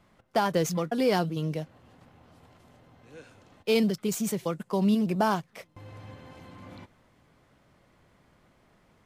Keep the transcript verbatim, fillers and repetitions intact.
That is for leaving. And this is for coming back.